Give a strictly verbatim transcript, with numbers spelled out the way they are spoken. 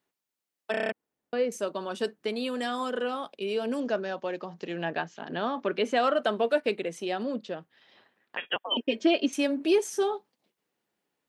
eso, como yo tenía un ahorro y digo, nunca me voy a poder construir una casa, ¿no? Porque ese ahorro tampoco es que crecía mucho. Y dije, che, ¿y si empiezo